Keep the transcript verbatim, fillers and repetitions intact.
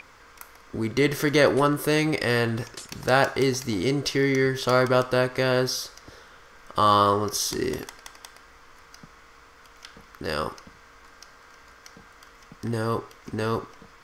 we did forget one thing, and that is the interior. Sorry about that, guys. Uh, let's see. No. No, no.